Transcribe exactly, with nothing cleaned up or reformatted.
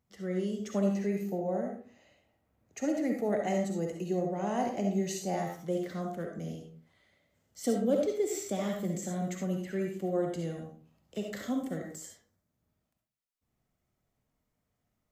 three, twenty-three four. twenty-three four ends with, your rod and your staff, they comfort me. So what did the staff in Psalm twenty-three four do? It comforts.